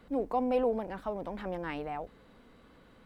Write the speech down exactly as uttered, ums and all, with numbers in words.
หนูก็ไม่รู้เหมือนกันค่ะหนูต้องทำยังไงแล้ว